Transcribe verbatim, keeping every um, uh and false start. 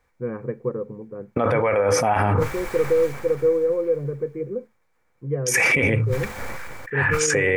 no las recuerdo como tal. No te acuerdas, Creo ajá. que, creo que, creo que voy a volver a repetirla, ya, ya que lo Sí, mencionas. Creo que sí.